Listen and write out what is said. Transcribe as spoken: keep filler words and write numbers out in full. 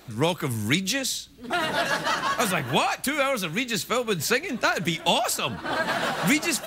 Rock of Regis? I was like, what? Two hours of Regis Philbin singing? That'd be awesome. Regis